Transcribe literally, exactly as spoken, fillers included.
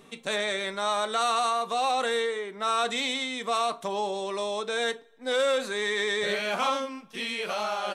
Tena lavare nadiva tolo det nöze.